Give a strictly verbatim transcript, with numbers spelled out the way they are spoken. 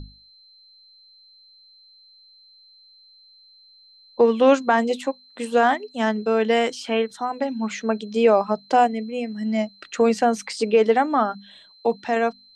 Olur, bence çok güzel. Yani böyle şey falan benim hoşuma gidiyor. Hatta ne bileyim hani çoğu insan sıkıcı gelir ama opera